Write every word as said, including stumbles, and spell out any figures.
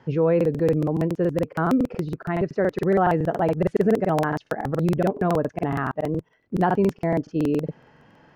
enjoy the good moments as they come, because you kind of start to realize that like this isn't going to last forever. You don't know what's going to happen. Nothing's guaranteed.